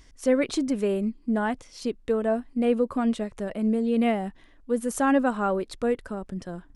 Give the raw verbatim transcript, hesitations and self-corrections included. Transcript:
Sir Richard Devine, knight, shipbuilder, naval contractor and millionaire, was the son of a Harwich boat carpenter.